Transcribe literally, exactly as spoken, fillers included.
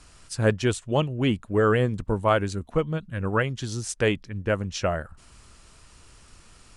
had just one week wherein to provide his equipment and arrange his estate in Devonshire.